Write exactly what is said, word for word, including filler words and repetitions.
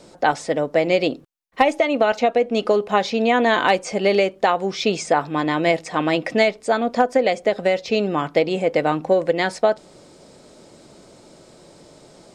տասը րոպեներին։ Հայաստանի վարչապետ Նիկոլ Փաշինյանը այցելել է Տավուշի սահմանամերձ համայնքներ, ծանոթացել այստեղ վերջին մարտերի հետևանքով վնասված